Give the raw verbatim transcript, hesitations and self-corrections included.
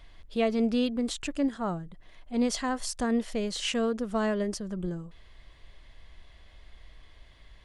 He had indeed been stricken hard, and his half-stunned face showed the violence of the blow.